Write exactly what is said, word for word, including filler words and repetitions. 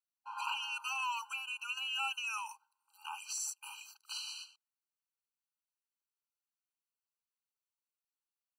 I'm all ready to lay on you. Nice H.